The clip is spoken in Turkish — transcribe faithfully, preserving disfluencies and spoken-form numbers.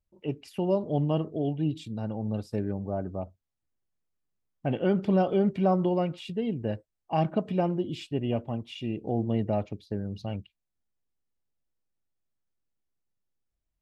etkisi olan onlar olduğu için hani onları seviyorum galiba. Hani ön plan ön planda olan kişi değil de arka planda işleri yapan kişi olmayı daha çok seviyorum sanki.